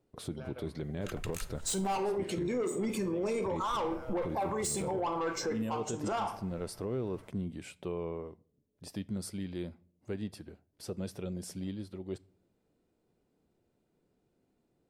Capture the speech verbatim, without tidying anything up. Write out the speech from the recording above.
судьбу. То есть для меня это просто... So now what we can do is we can label out what every single one of our trick меня functions вот это единственное расстроило в книге, что действительно слили водителя. С одной стороны слили, с другой